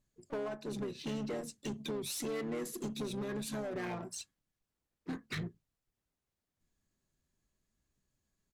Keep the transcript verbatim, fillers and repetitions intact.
oh, a tus mejillas y tus sienes y tus manos adoradas.